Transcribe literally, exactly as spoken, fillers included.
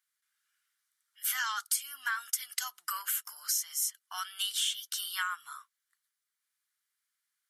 There are two mountaintop golf courses on Nishikiyama.